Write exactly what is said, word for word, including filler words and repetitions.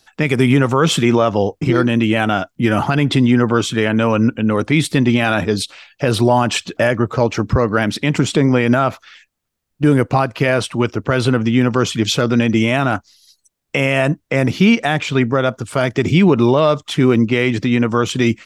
I think at the university level here mm-hmm. in Indiana, you know, Huntington University, I know in, in Northeast Indiana has has launched agriculture programs. Interestingly enough, doing a podcast with the president of the University of Southern Indiana, and and he actually brought up the fact that he would love to engage the university